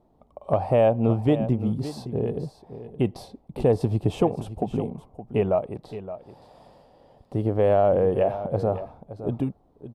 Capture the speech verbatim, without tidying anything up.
at have nødvendigvis øh, et klassifikationsproblem, eller et, det kan være, øh, ja, altså, du,